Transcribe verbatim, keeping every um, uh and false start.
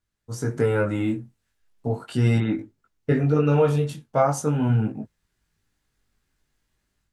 você tem ali, porque, querendo ou não, a gente passa, mano.